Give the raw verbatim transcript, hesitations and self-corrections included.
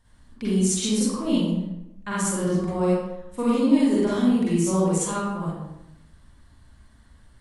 Bees choose a queen, asked the little boy, for he knew that the honeybees always have one.